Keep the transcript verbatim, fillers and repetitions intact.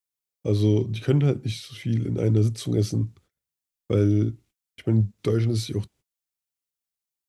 Also, die können halt nicht so viel in einer Sitzung essen, weil ich meine, Deutschland ist ja auch